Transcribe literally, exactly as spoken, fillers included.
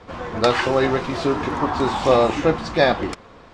And that's the way Ricky Suit puts his uh, shrimp scampi.